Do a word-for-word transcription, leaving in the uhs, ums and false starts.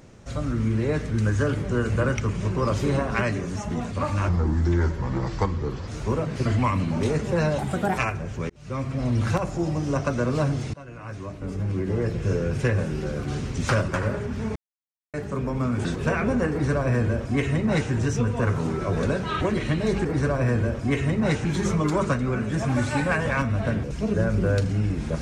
الولايات ما زالت درجة الخطورة فيها عالية نسبيا. احنا عندنا ولايات معناها أقل درجة الخطورة، مجموعة من الولايات فيها خطورة أعلى شوي. دونك نخافوا من لا قدر الله انتقال العدوى من ولايات فيها الانتشار هذا. ربما ما فيش. فعملنا الإجراء هذا لحماية الجسم التربوي أولا، ولحماية الإجراء هذا لحماية الجسم الوطني والجسم الاجتماعي عامة.